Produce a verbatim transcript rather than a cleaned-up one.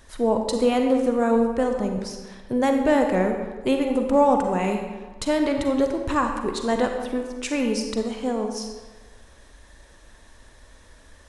Let's walk to the end of the row of buildings, and then Burgo, leaving the broad way, turned into a little path which led up through the trees to the hills.